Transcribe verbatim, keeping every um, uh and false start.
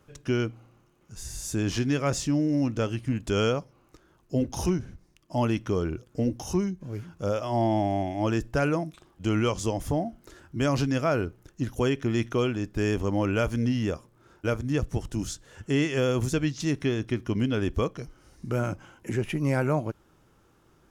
que ces générations d'agriculteurs ont cru en l'école, ont cru oui. euh, en, en les talents de leurs enfants, mais en général, ils croyaient que l'école était vraiment l'avenir, l'avenir pour tous. Et euh, vous habitiez que, quelle commune à l'époque ? Ben, je suis né à Langres.